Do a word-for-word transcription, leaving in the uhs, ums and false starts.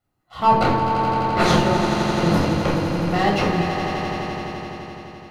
How